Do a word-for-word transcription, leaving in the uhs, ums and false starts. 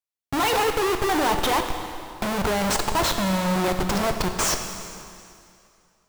might help a little blackjack, and he glanced questioningly at the detectives.